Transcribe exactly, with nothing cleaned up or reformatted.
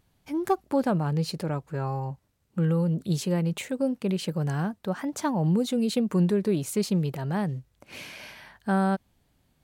생각보다 많으시더라고요. 물론 이 시간이 출근길이시거나 또 한창 업무 중이신 분들도 있으십니다만 아,